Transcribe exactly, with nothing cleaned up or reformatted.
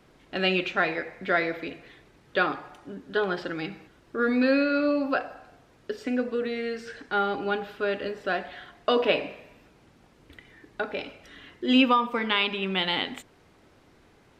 and then you try your dry your feet. Don't don't listen to me. Remove single booties, uh, one foot inside. Okay, okay. Leave on for ninety minutes.